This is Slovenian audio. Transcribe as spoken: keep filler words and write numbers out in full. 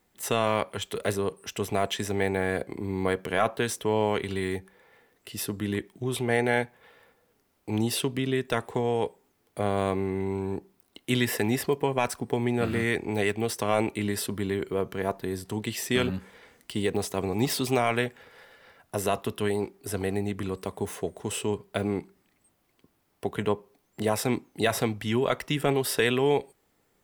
Ca, što, also, što znači za mene moje prijateljstvo ili ki su bili uz mene, nisu bili tako, um, ili se nismo po Hrvatsku pominjali mm-hmm. na jednu stran, ili su bili uh, prijatelji iz drugih sil, mm-hmm. ki jednostavno nisu znali, a zato to in za mene ni bilo tako v fokusu. Um, pokaj do, ja sam, ja sam bil aktivan v selu,